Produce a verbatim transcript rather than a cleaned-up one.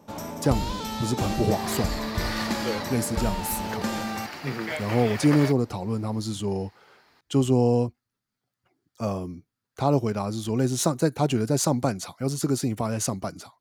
这样不是很不划算？对，类似这样的思考。嗯、然后我记得那时候的讨论，他们是说，就是说，嗯，他的回答是说，类似上在他觉得在上半场，要是这个事情发生在上半场，